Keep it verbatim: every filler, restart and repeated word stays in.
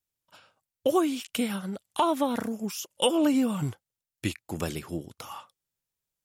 Oikean avaruusolion, pikkuveli huutaa.